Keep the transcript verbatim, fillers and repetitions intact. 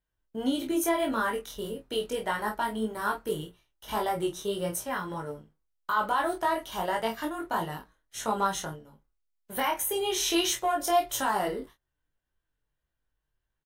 নির্বিচারে মার খেয়ে পেটে দানা পানি না পেয়ে খেলা দেখিয়ে গেছে আমরণ। আবারও তার খেলা দেখানোর পালা সমাসন্ন। ভ্যাকসিনের শেষ পর্যায়ের ট্রায়াল